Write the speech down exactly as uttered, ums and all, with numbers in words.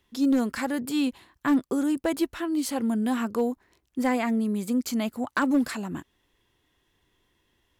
गिनो ओंखारो दि आं ओरैबायदि फार्निचार मोननो हागौ जाय आंनि मिजिं थिनायखौ आबुं खालामा।